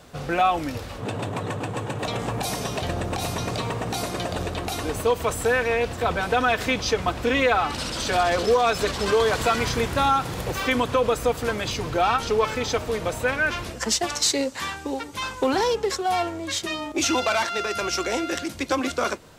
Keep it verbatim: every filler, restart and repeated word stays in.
בלאומי. בסוף הסרט, הבן אדם היחיד שמטריע שהאירוע הזה כולו יצא משליטה, הופכים אותו בסוף למשוגע, שהוא הכי שפוי בסרט. חשבתי שאולי בכלל מישהו... מישהו ברח מבית המשוגעים והחליט פתאום לפתוח...